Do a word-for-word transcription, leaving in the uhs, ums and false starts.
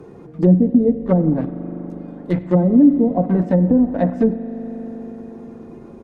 जैसे कि एक ट्रायंगल, एक ट्रायंगल को अपने सेंटर ऑफ एक्सेस